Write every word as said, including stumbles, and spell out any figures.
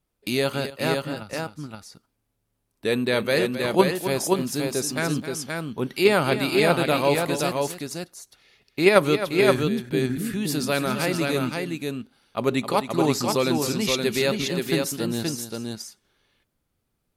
Ehre erben, erben lasse. Denn der Welt der Grundfesten sind des Herrn, des Herrn, und er hat die Erde darauf, Erde darauf gesetzt. Er wird, er wird Füße seiner Heiligen, Heiligen, aber die Gottlosen sollen zunichte werden in Finsternis.